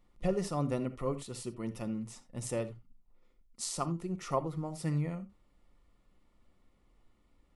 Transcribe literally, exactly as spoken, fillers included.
Pelisson then approached the superintendent and said, "Something troubles Monseigneur?"